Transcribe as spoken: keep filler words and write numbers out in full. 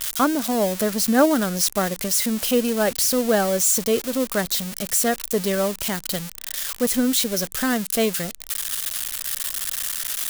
On the whole, there was no one on the Spartacus whom Katy liked so well as sedate little Gretchen, except the dear old captain, with whom she was a prime favorite.